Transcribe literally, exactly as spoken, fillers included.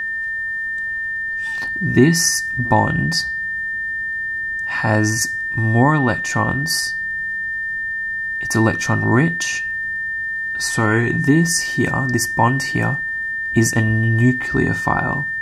This bond has more electrons. It's electron rich. So this here, this bond here, is a nucleophile.